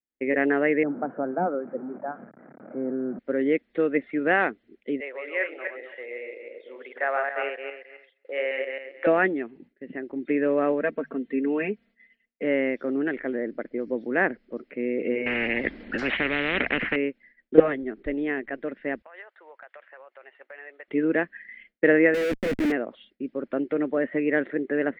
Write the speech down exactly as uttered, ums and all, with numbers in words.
que Granada dé un paso al lado y permita el proyecto de ciudad y de gobierno que se rubricaba hace eh, dos años, que se han cumplido ahora, pues continúe eh, con un alcalde del Partido Popular, porque eh, El Salvador hace dos años tenía catorce apoyos, tuvo catorce votos en ese pleno de investidura, pero a día de hoy tiene dos y por tanto no puede seguir al frente de la ciudad.